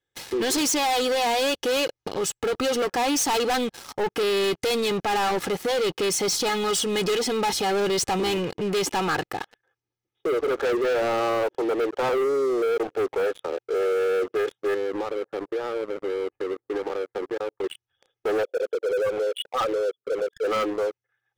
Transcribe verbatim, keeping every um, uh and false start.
Non sei se a idea é que os propios locais saiban o que teñen para ofrecer e que sexan os mellores embaixadores tamén desta marca. Sí, eu creo que a idea fundamental é un pouco esa. Eh, desde Mar de Santiago, desde o destino Mar de Santiago, pois non é que levamos anos promocionando